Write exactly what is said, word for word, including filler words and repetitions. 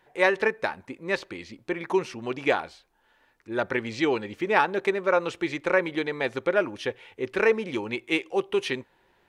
e altrettanti ne ha spesi per il consumo di gas. La previsione di fine anno è che ne verranno spesi tre milioni e mezzo per la luce e tre milioni e ottocento